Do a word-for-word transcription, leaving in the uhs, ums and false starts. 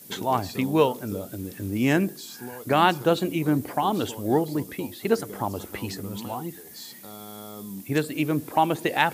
his life. He will in the, in the, in the end. God doesn't even promise worldly peace. He doesn't promise peace in his life. He doesn't even promise the absence